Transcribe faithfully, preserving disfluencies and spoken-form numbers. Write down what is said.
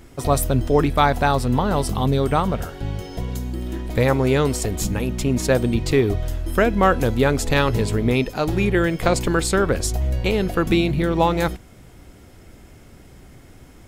has less than forty-five thousand miles on the odometer. Family owned since nineteen seventy-two, Fred Martin of Youngstown has remained a leader in customer service and for being here long after